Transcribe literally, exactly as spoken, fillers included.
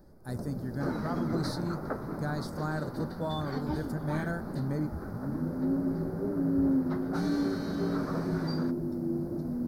I think you're going to probably see guys fly out of the football in a little different manner, and maybe